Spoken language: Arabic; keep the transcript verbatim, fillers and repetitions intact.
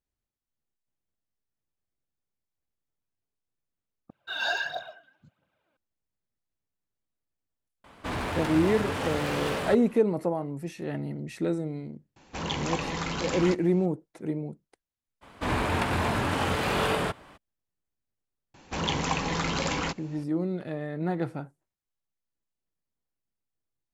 تغيير آه، اي كلمة طبعا، مفيش يعني مش لازم. ري- ريموت ريموت. تلفزيون، آه، نجفة.